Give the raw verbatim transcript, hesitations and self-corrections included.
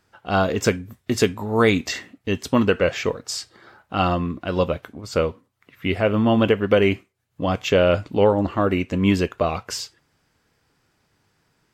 Uh, it's a it's a great, it's one of their best shorts. Um, I love that. So if you have a moment, everybody, watch uh, Laurel and Hardy, The Music Box.